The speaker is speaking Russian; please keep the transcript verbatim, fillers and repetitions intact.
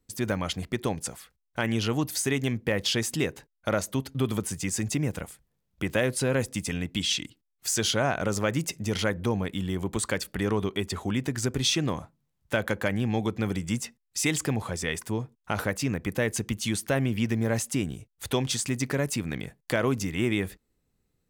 домашних питомцев. Они живут в среднем пять-шесть лет, растут до двадцати сантиметров, питаются растительной пищей. В США разводить, держать дома или выпускать в природу этих улиток запрещено, так как они могут навредить сельскому хозяйству. Ахатина питается пятьюстами видами растений, в том числе декоративными, корой деревьев